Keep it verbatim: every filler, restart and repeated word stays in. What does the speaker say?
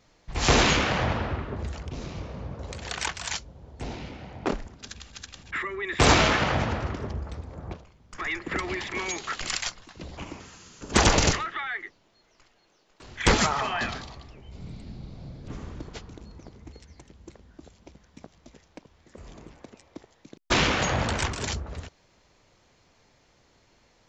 Throwing smoke. I am throwing smoke. Flashbang! Fire!